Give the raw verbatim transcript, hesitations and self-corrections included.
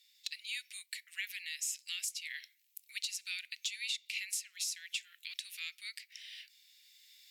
a new book, Ravenous, last year, which is about a Jewish cancer researcher, Otto Warburg,